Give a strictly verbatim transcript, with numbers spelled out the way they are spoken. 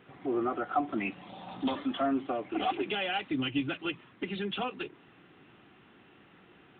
with another company, both in terms of the, the guy acting like he's not, like because in talk.